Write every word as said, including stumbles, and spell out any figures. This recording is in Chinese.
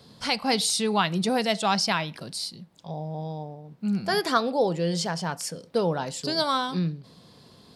太快吃完，你就会再抓下一个吃。哦，嗯，但是糖果我觉得是下下策，对我来说。真的吗？嗯。